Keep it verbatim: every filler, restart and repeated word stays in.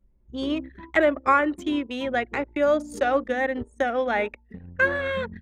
E and I'm on TV, like, I feel so good and so, like, "Ah!"